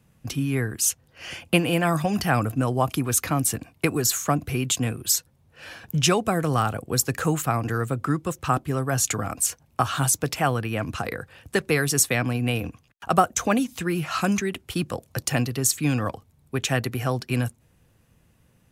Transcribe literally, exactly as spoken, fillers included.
years. And in our hometown of Milwaukee, Wisconsin, it was front page news. Joe Bartolotta was the co-founder of a group of popular restaurants, a hospitality empire that bears his family name. About twenty-three hundred people attended his funeral, which had to be held in a